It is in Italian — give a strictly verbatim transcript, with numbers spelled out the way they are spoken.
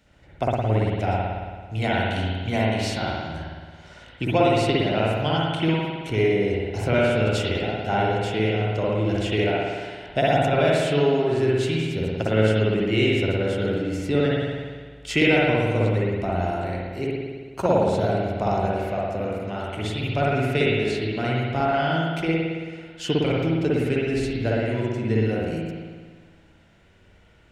Particolarità Miyagi, Miyagi-san, il quale insegna a Ralph Macchio che attraverso la cera, dai la cera, togli la cera, eh, attraverso l'esercizio, attraverso l'obbedienza, attraverso la dedizione, c'era qualcosa da imparare. E cosa impara di fatto Ralph Macchio? Si impara a difendersi, ma impara anche soprattutto a difendersi dagli urti della vita.